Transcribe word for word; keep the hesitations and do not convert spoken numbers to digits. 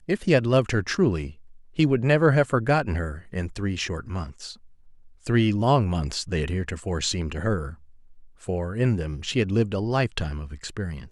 If he had loved her truly, he would never have forgotten her in three short months. Three long months they had heretofore seemed to her, for in them she had lived a lifetime of experience.